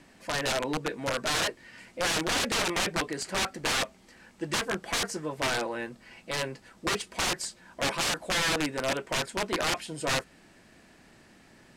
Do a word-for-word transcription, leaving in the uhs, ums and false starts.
find out a little bit more about it. And what I've done in my book is talked about the different parts of a violin and which parts are higher quality than other parts, what the options are.